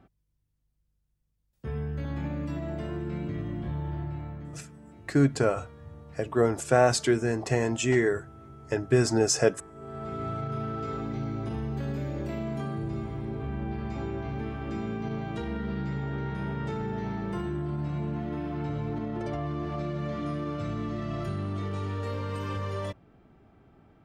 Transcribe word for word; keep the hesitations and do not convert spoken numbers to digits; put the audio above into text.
Kuta had grown faster than Tangier, and business had